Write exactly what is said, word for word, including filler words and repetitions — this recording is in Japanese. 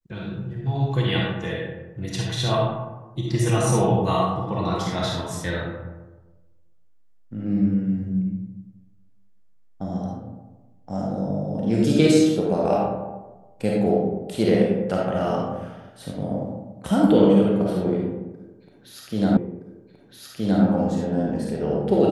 うん、山奥にあって、めちゃくちゃ行きづらそうなところな気がしますけど。うーん。あ、あの、雪景色とかが結構綺麗だから、その、関東の人とかすごい好きな、好きなのかもしれないんですけど、当